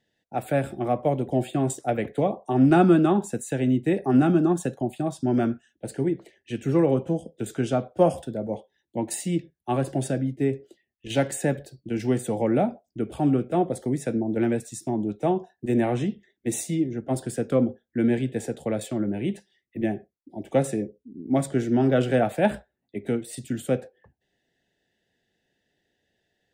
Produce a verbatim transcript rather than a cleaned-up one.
à faire un rapport de confiance avec toi en amenant cette sérénité, en amenant cette confiance moi-même. Parce que oui, j'ai toujours le retour de ce que j'apporte d'abord. Donc si en responsabilité, j'accepte de jouer ce rôle-là, de prendre le temps, parce que oui, ça demande de l'investissement de temps, d'énergie, mais si je pense que cet homme le mérite et cette relation le mérite, eh bien, en tout cas, c'est moi ce que je m'engagerai à faire, et que si tu le souhaites,